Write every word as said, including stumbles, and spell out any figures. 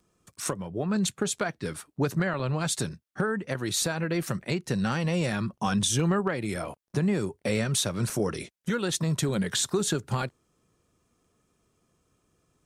From a Woman's Perspective with Marilyn Weston. Heard every Saturday from eight to nine a.m. on Zoomer Radio, the new A M seven forty. You're listening to an exclusive podcast.